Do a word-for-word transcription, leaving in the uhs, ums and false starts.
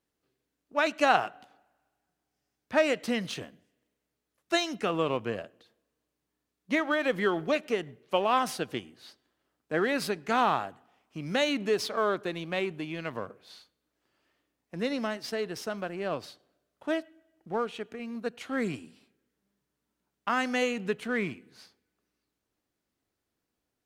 Wake up. Pay attention. Think a little bit. Get rid of your wicked philosophies. There is a God. He made this earth and He made the universe. And then He might say to somebody else, quit worshiping the tree. I made the trees.